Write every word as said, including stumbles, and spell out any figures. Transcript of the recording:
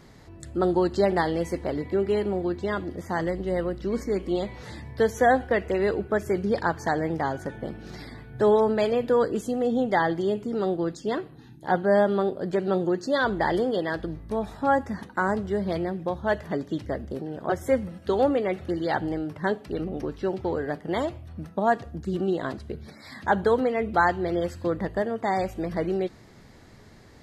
मंगोचियाँ डालने से पहले, क्योंकि मंगोचियाँ सालन जो है वो चूस लेती हैं, तो सर्व करते हुए ऊपर से भी आप सालन डाल सकते हैं। तो मैंने तो इसी में ही डाल दिए थी मंगोचियाँ। अब मंग, जब मंगोचियाँ आप डालेंगे ना तो बहुत आंच जो है ना बहुत हल्की कर देनी है और सिर्फ दो मिनट के लिए आपने ढक के मंगोचियों को रखना है, बहुत धीमी आंच पे। अब दो मिनट बाद मैंने इसको ढक्कन उठाया, इसमें हरी मिर्च